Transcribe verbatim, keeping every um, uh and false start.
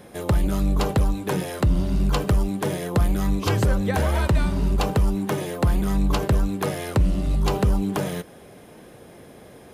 Why not go down there? Mm, go down there. Why not go down there? Mm, go down there. Why not go down there? Mm, go down there.